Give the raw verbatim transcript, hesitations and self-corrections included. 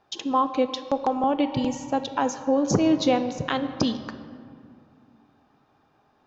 market for commodities such as wholesale gems and teak.